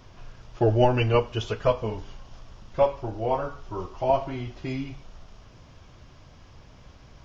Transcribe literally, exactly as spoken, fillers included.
For warming up, just a cup of cup for water for coffee, tea.